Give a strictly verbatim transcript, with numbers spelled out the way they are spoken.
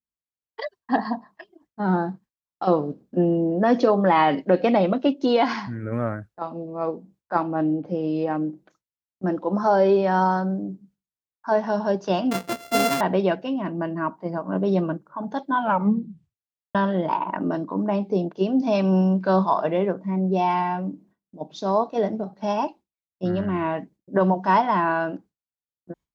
Ờ, ừ, ừm, nói chung là được cái này mất cái kia. Ừm, đúng rồi. Còn, ờ, còn mình thì, ờm, mình cũng hơi, ơ, hơi hơi hơi chán một chút xíu là bây giờ cái ngành mình học thì thật ra bây giờ mình không thích nó lắm, nên là mình cũng đang tìm kiếm thêm cơ hội để được tham gia một số cái lĩnh vực khác. Thì nhưng Ừm. mà được một cái là